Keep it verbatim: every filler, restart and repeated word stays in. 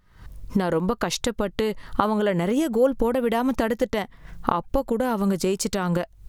நான் ரொம்ப கஷ்டப்பட்டு அவங்கள நிறைய கோல் போட விடாம தடுத்துட்டேன், அப்ப கூட அவங்க ஜெயிச்சிட்டாங்க.